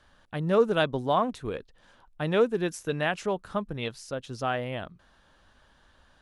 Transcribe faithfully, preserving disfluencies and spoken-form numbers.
I know that I belong to it. I know that it's the natural company of such as I am.